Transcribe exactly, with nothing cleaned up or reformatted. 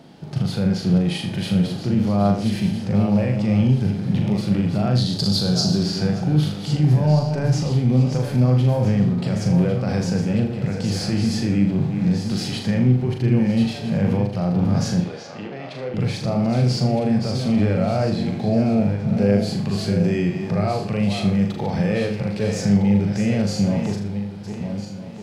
transferência para instituições privadas, enfim, tem um leque ainda de possibilidades de transferência desses recursos que vão até, salvo engano, até o final de novembro, que a Assembleia está recebendo para que seja inserido dentro do sistema e posteriormente é voltado na Assembleia. E a gente vai prestar mais são orientações gerais de como deve se proceder para o preenchimento correto, para que essa emenda tenha assim, uma possibilidade